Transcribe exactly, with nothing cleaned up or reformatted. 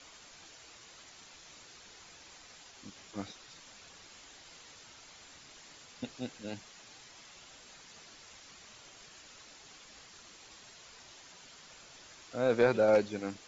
Nossa. Hum, hum, hum. É verdade, né?